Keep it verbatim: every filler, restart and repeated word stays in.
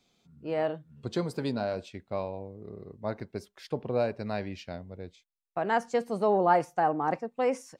Jer... Po čemu ste vi najjači kao marketplace? Što prodajete najviše, ajmo reći? Pa nas često zovu lifestyle marketplace